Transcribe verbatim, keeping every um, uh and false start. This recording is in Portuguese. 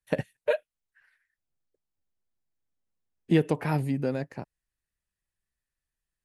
Ia tocar a vida, né, cara?